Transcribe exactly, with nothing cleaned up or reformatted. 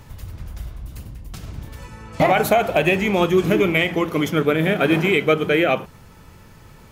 हमारे साथ अजय जी मौजूद हैं जो नए कोर्ट कमिश्नर बने हैं। अजय जी, एक बात बताइए, आप